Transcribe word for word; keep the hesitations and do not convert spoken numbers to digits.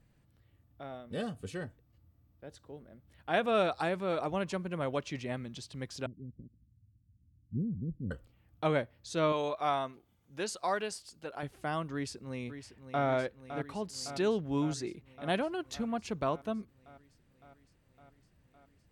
Um, yeah, for sure. That's cool, man. I have a, I have a, I want to jump into my What You Jammin' just to mix it up. Yeah, okay, so um, this artist that I found recently, recently, uh, recently they're recently, called Still uh, Woozy, uh, and I don't know too much about them.